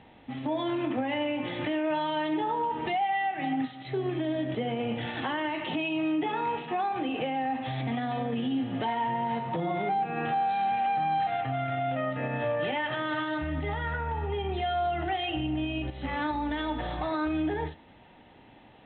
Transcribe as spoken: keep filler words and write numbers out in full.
Born gray, there are no bearings to the day. I came down from the air, and I'll leave back home. Yeah, I'm down in your rainy town, out on the